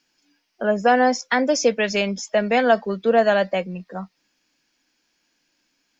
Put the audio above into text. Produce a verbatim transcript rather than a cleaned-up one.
Les dones han de ser presents també en la cultura de la tècnica.